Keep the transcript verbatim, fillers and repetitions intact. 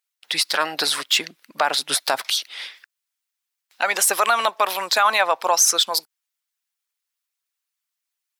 и странно да звучи, бар за доставки. Ами да се върнем на първоначалния въпрос, всъщност.